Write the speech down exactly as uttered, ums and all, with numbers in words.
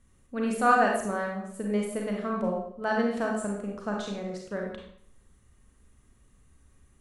When he saw that smile, submissive and humble, Levin felt something clutching at his throat.